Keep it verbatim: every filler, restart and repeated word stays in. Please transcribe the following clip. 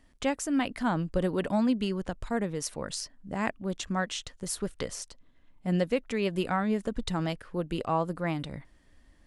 Jackson might come, but it would only be with a part of his force, that which marched the swiftest, and the victory of the Army of the Potomac would be all the grander.